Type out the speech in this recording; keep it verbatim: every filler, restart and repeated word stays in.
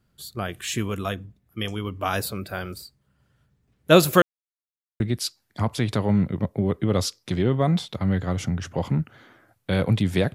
like she would like, I mean, we would buy sometimes. That was the first. Da geht es hauptsächlich darum, über, über das Gewebeband, da haben wir gerade schon gesprochen, äh, und die Werk